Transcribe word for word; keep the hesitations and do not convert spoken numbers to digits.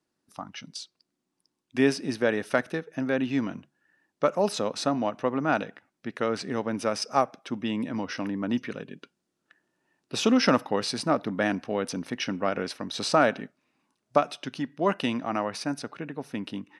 functions. This is very effective and very human, but also somewhat problematic because it opens us up to being emotionally manipulated. The solution, of course, is not to ban poets and fiction writers from society, but to keep working on our sense of critical thinking